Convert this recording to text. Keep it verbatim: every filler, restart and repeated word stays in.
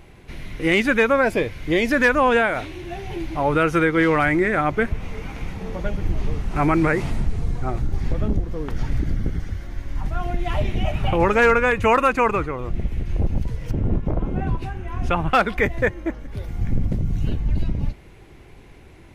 यहीं से दे दो, वैसे यहीं से दे दो, हो जाएगा। और उधर से देखो ये उड़ाएंगे यहाँ पे अमन भाई। हाँ उड़ गई उड़ गई, छोड़ दो छोड़ दो छोड़ दो, संभाल के।